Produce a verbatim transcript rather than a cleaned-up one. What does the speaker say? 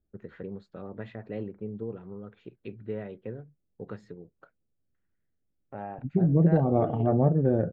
الفريق مستوى بشع، هتلاقي الاتنين دول عملوا لك شيء إبداعي كده وكسبوك. ف... برضو فأنت على قول على لي. مر